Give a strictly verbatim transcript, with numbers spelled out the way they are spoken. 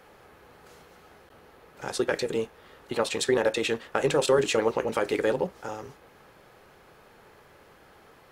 uh, sleep activity. You can also change screen adaptation. Uh, internal storage is showing one point one five gig available. Um,